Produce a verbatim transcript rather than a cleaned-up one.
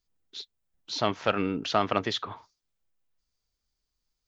San, Fern- San Francisco.